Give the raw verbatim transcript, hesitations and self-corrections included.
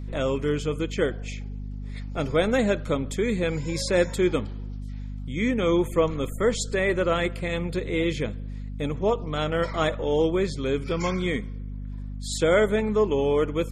elders of the church. And when they had come to him, he said to them, You know from the first day that I came to Asia, in what manner I always lived among you, serving the Lord with